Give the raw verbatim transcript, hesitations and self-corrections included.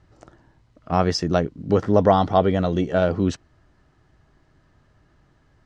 obviously, like with LeBron probably going to lead, uh, who's